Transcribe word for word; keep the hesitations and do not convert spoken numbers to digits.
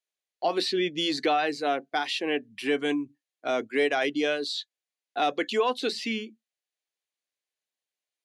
Obviously, these guys are passionate, driven, uh, great ideas. Uh, but you also see